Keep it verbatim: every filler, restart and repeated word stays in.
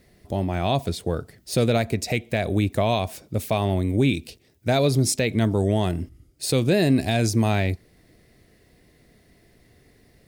on my office work so that I could take that week off the following week. That was mistake number one. So then as my